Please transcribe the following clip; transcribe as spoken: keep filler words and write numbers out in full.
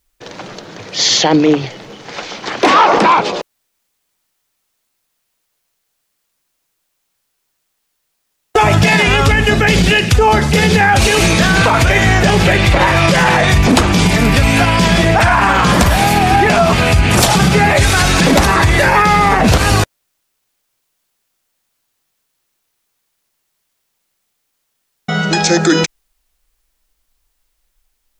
Sammy. Right there, you reservation extortion now, you fucking stupid bastard! Ah! You fucking bastard! We take a